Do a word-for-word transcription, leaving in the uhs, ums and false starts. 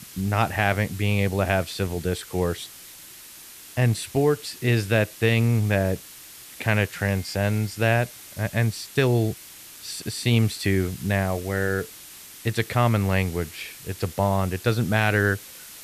not having, being able to have civil discourse. And sports is that thing that kind of transcends that, and still s- seems to now, where it's a common language. It's a bond. It doesn't matter